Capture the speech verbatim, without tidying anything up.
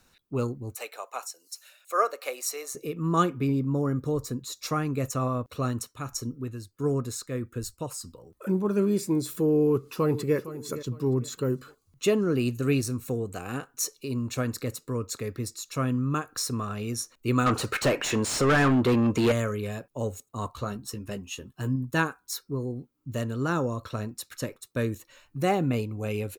we'll we'll take our patent. For other cases, it might be more important to try and get our client a patent with as broad a scope as possible. And what are the reasons for trying to get such a broad scope? Generally, the reason for that in trying to get a broad scope is to try and maximise the amount of protection surrounding the area of our client's invention. And that will then allow our client to protect both their main way of